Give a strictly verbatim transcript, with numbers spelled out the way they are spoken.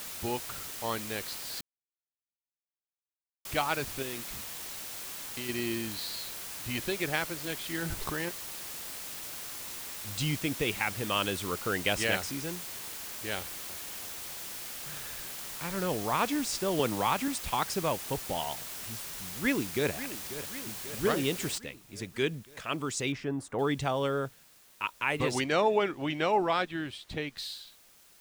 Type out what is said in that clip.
book our next season. Gotta think it is. Do you think it happens next year, Grant? Do you think they have him on as a recurring guest yeah. next season? Yeah. I don't know. Rodgers still, when Rodgers talks about football, he's really good at it. Really good. Really good. Really right. interesting. Really he's a good conversation storyteller. I, I just. But we know when we know Rodgers takes